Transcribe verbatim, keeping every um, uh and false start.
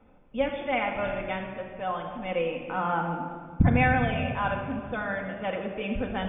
Yesterday I voted against this bill in committee, um, primarily out of concern that it was being presented